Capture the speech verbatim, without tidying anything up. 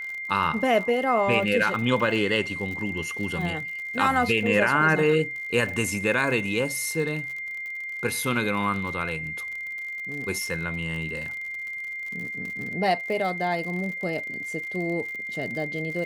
a Beh, però tu venera, a se mio parere, eh, ti concludo, scusami, eh. No, a no, scusa, scusa. venerare e a desiderare di essere persone che non hanno talento. Mh. Questa è la mia idea. Mh, mh, mh. Beh, però dai, comunque se tu, cioè da genitore